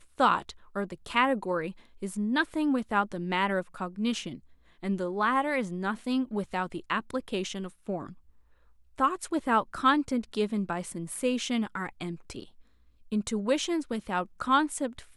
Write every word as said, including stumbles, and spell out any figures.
thought, or the category, is nothing without the matter of cognition, and the latter is nothing without the application of form. Thoughts without content given by sensation are empty. Intuitions without concept